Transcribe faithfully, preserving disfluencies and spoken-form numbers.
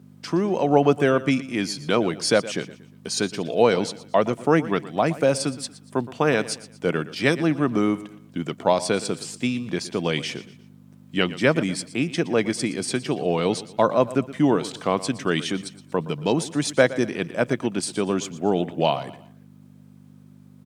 True aromatherapy is no exception. Essential oils are the fragrant life essence from plants that are gently removed through the process of steam distillation. Youngevity's Ancient Legacy essential oils are of the purest concentrations from the most respected and ethical distillers worldwide.